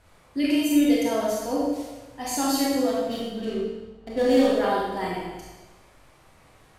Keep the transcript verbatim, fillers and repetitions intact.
Looking through the telescope, I saw a circle of deep blue, like a little round planet.